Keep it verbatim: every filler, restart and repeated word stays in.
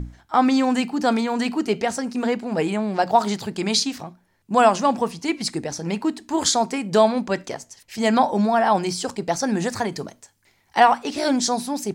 Un million d'écoutes, un million d'écoutes et personne qui me répond. Bah on va croire que j'ai truqué mes chiffres. Hein. Bon alors je vais en profiter, puisque personne m'écoute, pour chanter dans mon podcast. Finalement, au moins là, on est sûr que personne me jettera des tomates. Alors écrire une chanson, c'est